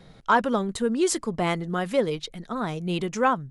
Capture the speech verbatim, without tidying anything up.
I belong to a musical band in my village and I need a drum.